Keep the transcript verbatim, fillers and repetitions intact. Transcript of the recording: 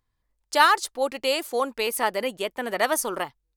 Charge போட்டுட்டே phone பேசாதன்னு எத்தன தடவ சொல்றேன்?